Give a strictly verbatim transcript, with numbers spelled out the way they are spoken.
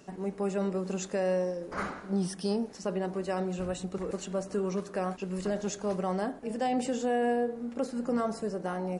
Mój poziom był troszkę niski, co Sabina powiedziała mi, że właśnie potrzeba z tyłu rzutka, żeby wyciągnąć troszkę obronę. I wydaje mi się, że po prostu wykonałam swoje zadanie.